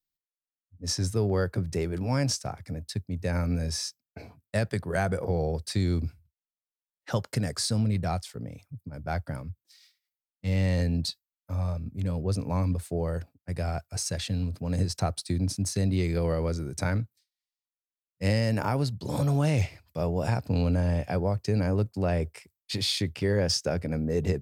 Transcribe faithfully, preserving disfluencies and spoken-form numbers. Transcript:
This is the work of David Weinstock. And it took me down this epic rabbit hole to help connect so many dots for me with my background. And, um, you know, it wasn't long before I got a session with one of his top students in San Diego, where I was at the time. And I was blown away by what happened when I, I walked in. I looked like just Shakira stuck in a mid-hip